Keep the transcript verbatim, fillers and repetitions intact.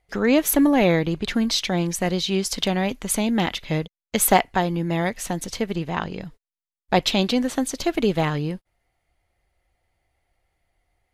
degree of similarity between strings that is used to generate the same match code is set by a numeric sensitivity value. By changing the sensitivity value,